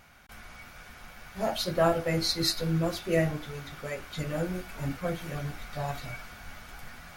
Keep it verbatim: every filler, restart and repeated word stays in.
Perhaps a database system must be able to integrate genomic and proteomic data.